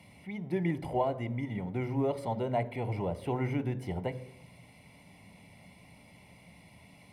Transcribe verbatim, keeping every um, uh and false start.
Depuis deux mille trois, des millions de joueurs s'en donnent à cœur joie sur le jeu de tir d'activité.